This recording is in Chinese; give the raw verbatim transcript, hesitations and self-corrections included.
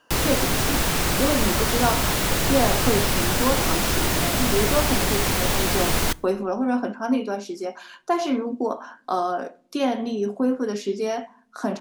确定性，因为你不知道店会停多长时间，比如说可能这几个月就恢复了，或者很长的一段时间。但是如果呃电力恢复的时间很长